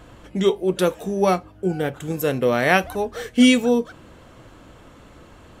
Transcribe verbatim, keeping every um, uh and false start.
ndio utakuwa unatunza ndoa yako. Hivyo